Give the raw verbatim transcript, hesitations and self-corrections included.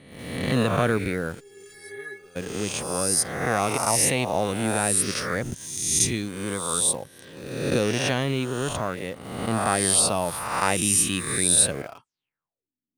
and the butterbeer, which was, I'll, I'll save all of you guys the trip to Universal. Go to Giant Eagle or Target and buy yourself I B C cream soda.